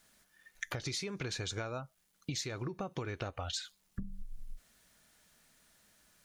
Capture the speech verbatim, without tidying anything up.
casi siempre sesgada y se agrupa por etapas.